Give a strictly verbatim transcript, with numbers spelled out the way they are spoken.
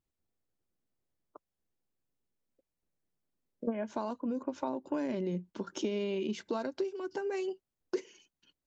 É, fala comigo que eu falo com ele. Porque explora tua irmã também.